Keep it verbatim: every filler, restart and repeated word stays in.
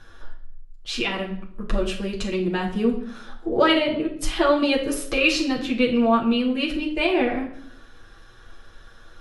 she added reproachfully, turning to Matthew. Why didn't you tell me at the station that you didn't want me and leave me there?